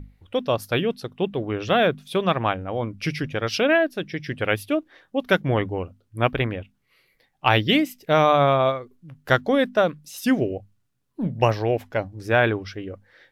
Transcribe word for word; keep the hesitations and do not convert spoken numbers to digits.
Кто-то остается, кто-то уезжает, все нормально. Он чуть-чуть расширяется, чуть-чуть растет, вот как мой город, например. А есть э, какое-то село, Бажовка, взяли уж ее,